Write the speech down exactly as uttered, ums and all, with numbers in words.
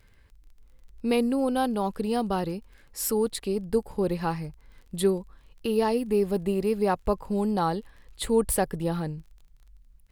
ਮੈਨੂੰ ਉਨ੍ਹਾਂ ਨੌਕਰੀਆਂ ਬਾਰੇ ਸੋਚ ਕੇ ਦੁੱਖ ਹੋ ਰਿਹਾ ਹੈ ਜੋ ਏ ਆਈ ਦੇ ਵਧੇਰੇ ਵਿਆਪਕ ਹੋਣ ਨਾਲ ਛੋਟ ਸਕਦੀਆਂ ਹਨ।